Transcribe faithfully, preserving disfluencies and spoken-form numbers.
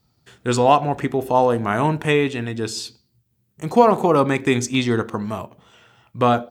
There's a lot more people following my own page, and it just, and quote unquote, it'll make things easier to promote. But